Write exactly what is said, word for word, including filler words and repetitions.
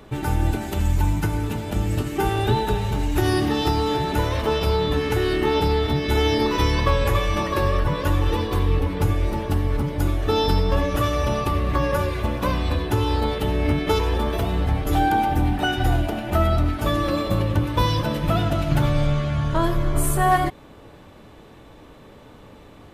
अक्सर